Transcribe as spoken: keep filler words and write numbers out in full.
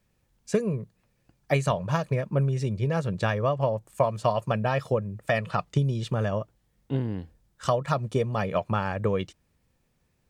ซึ่งไอ้สองภาคเนี้ยมันมีสิ่งที่น่าสนใจว่าพอ FromSoft มันได้คนแฟนคลับที่ niche มาแล้วอืมเขาทำเกมใหม่ออกมาโดย